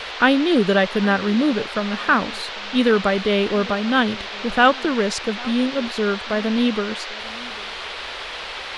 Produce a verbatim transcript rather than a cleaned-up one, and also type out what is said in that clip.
I knew that I could not remove it from the house, either by day or by night, without the risk of being observed by the neighbors.